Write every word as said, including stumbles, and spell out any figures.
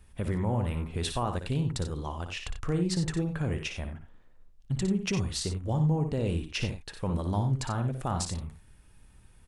Every morning his father came to the lodge to praise and to encourage him, and to rejoice in one more day checked from the long time of fasting.